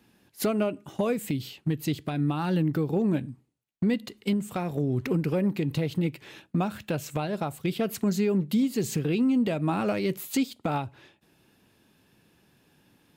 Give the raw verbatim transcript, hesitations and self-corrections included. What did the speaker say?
sondern häufig mit sich beim Malen gerungen. Mit Infrarot- und Röntgentechnik macht das Wallraf-Richartz-Museum dieses Ringen der Maler jetzt sichtbar.